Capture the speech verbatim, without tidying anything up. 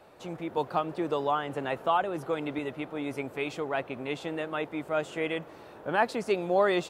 People come through the lines, and I thought it was going to be the people using facial recognition that might be frustrated. I'm actually seeing more issues